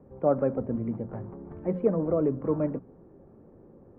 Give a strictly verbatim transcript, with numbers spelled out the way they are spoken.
thought by Patanjali, Japan. I see an overall improvement